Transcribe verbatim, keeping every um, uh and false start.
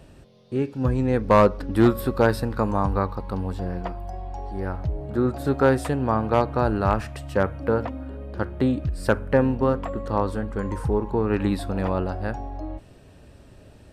एक महीने बाद जुजुत्सु काइसेन का मांगा खत्म हो जाएगा। या जुजुत्सु काइसेन मांगा का लास्ट चैप्टर तीस सितंबर दो हज़ार चौबीस को रिलीज होने वाला है।